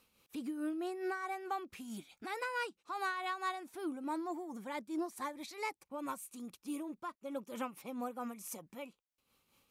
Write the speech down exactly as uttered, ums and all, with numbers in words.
Figuren min er en vampyr. Nei, nei, nei, han er, han er en fuglemann med hodet fra et dinosaurskjelett, og han har stinkt i rumpa. Det lukter som fem år gammel søppel.